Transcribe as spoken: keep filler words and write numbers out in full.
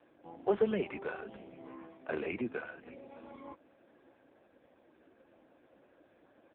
was a ladybird. A ladybird.